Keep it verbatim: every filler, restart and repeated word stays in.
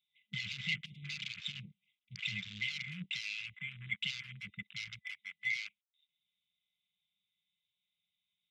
Necesito una razón, porque el gobierno que hace muy claro que se puede